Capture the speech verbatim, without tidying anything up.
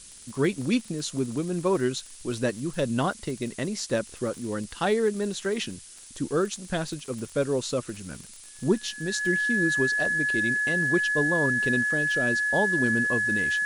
great weakness with women voters was that you had not taken any step throughout your entire administration to urge the passage of the federal suffrage amendment, which Mister Hughes was advocating and which alone can enfranchise all the women of the nation.